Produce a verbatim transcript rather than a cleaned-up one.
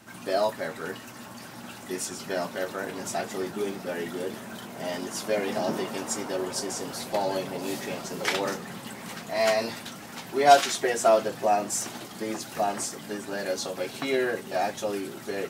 bell pepper. This is bell pepper, and it's actually doing very good, and it's very healthy. You can see the root systems following the nutrients in the water. And we have to space out the plants. These plants, these lettuce over here, they're actually very